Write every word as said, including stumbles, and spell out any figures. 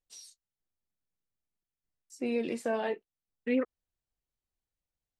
Sí, Elizabeth.